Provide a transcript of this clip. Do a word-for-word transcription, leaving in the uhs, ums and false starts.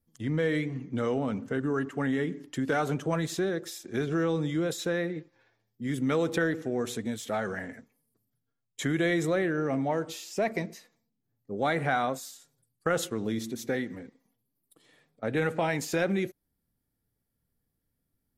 You may know on February twenty-eighth, two thousand twenty-six, Israel and the U S A used military force against Iran. Two days later, on March second, the White House press released a statement identifying seventy